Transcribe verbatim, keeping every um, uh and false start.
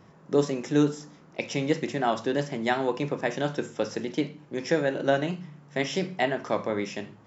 Those include exchanges between our students and young working professionals to facilitate mutual learning, friendship and cooperation.